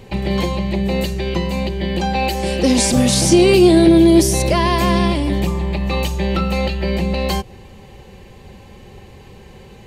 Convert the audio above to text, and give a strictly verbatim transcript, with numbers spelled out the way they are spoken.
There's mercy in a new sky.